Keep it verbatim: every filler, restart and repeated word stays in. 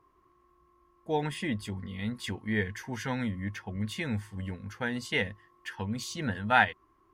光绪九年九月出生于重庆府永川县城西门外。